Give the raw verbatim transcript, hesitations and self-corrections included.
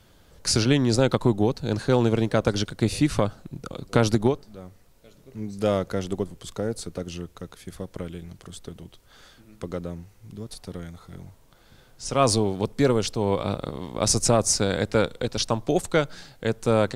К сожалению, не знаю, какой год. эн ха эл наверняка так же, как и FIFA. Каждый год? Да. Каждый год, да, каждый год выпускается, так же, как FIFA параллельно просто идут mm-hmm. по годам. двадцать вторая эн ха эл. Сразу, вот первое, что ассоциация, это, это штамповка, это